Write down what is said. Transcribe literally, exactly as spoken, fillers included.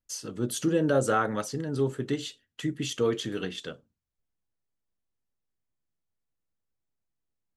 Was würdest du denn da sagen? Was sind denn so für dich typisch deutsche Gerichte?